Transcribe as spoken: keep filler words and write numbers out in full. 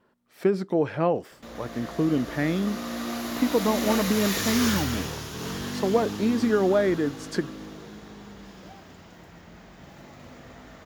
Physical health, like including pain. People don't want to be in pain no more. So what easier way to, to